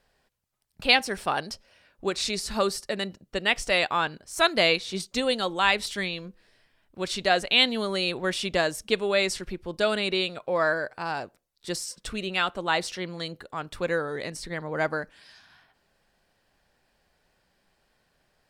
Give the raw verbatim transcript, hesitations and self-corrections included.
Cancer Fund, which she's host, and then the next day on Sunday, she's doing a live stream, which she does annually, where she does giveaways for people donating or uh, just tweeting out the live stream link on Twitter or Instagram or whatever.